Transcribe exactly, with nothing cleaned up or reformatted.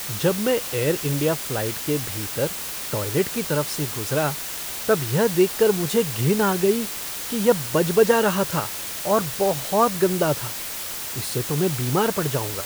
जब मैं air India flight के भीतर टॉयलेट की तरफ से गुजरा तब यह देखकर मुझे घिन आ गई कि यह बजबजा रहा था और बहुत गंदा था। इससे तो मैं बीमार पड़ जाऊँगा।